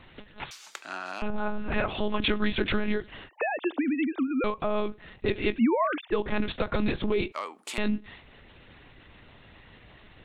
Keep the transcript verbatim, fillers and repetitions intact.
Uh, I had a whole bunch of research around here. So, uh, if, if you are still kind of stuck on this, wait, oh, can...